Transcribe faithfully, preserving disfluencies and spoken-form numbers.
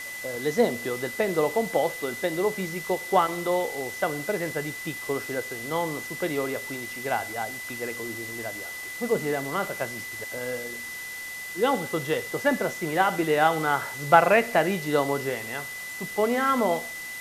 eh, l'esempio del pendolo composto, del pendolo fisico, quando oh, siamo in presenza di piccole oscillazioni non superiori a quindici gradi, a pi greco di dieci gradi alti. Poi consideriamo un'altra casistica. Eh, vediamo questo oggetto, sempre assimilabile a una sbarretta rigida omogenea. Supponiamo